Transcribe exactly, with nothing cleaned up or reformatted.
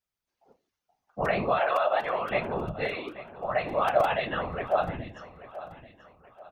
Oraingo aroa baino lehengo dute, oraingo aroaren aurrekoa denez.